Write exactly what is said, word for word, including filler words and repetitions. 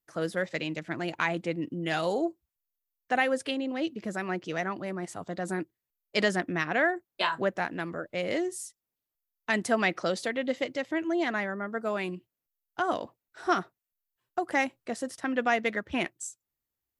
clothes were fitting differently. I didn't know that I was gaining weight because I'm like you, I don't weigh myself. It doesn't, it doesn't matter yeah. what that number is until my clothes started to fit differently. And I remember going, oh, huh. Okay. Guess it's time to buy bigger pants.